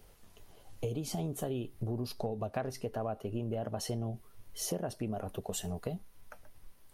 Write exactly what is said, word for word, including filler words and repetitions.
Erizaintzari buruzko bakarrizketa bat egin behar bazenu, zer azpimarratuko zenuke?